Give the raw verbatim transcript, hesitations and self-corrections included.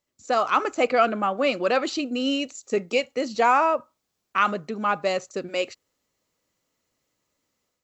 So I'm going to take her under my wing. Whatever she needs to get this job, I'm going to do my best to make